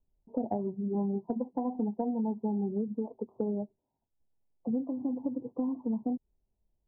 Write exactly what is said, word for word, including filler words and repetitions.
شاطر أوي، يعني باحب أشتغل في مكان منظم وبيدّي وقت كفاية. طب أنت مثلًا بتحب تشتغل في مكان